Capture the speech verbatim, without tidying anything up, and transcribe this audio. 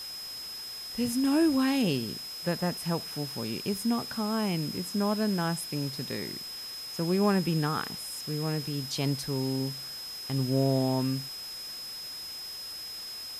there's no way that that's helpful for you. It's not kind. It's not a nice thing to do. So we want to be nice. We want to be gentle and warm